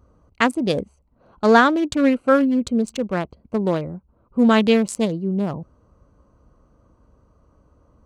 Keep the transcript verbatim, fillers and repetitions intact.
As it is, allow me to refer you to Mister Brett, the lawyer, whom I dare say you know.